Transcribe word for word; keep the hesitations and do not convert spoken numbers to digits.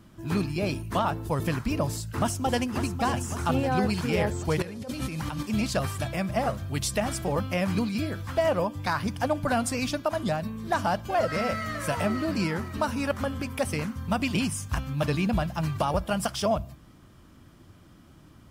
Lulier, but for Filipinos, mas madaling ibigkas. Ang Lulier, pwede rin gamitin ang initials na M L, which stands for M. Lulier. Pero kahit anong pronunciation pa man yan, lahat pwede. Sa M. Lulier, mahirap man bigkasin, mabilis, at madali naman ang bawat transaksyon.